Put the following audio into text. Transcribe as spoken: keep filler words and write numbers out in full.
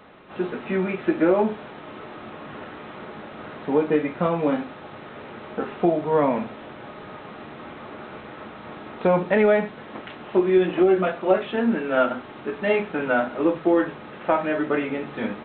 just a few weeks ago to what they become when they're full grown. So anyway, hope you enjoyed my collection and uh, the snakes, and uh, I look forward to talking to everybody again soon.